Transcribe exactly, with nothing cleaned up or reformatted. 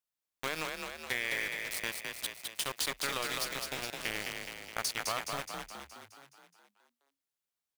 Bueno, bueno, eh, yo siempre lo he visto como que hacia abajo.